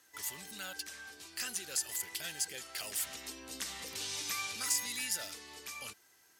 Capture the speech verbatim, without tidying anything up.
gefunden hat, kann sie das auch für kleines Geld kaufen. Mach's wie Lisa.